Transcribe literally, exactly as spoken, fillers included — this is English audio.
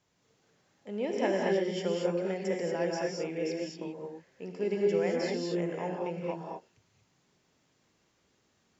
A new television show documented the lives of various people, including Joanne Soo and Ong Peng Hock.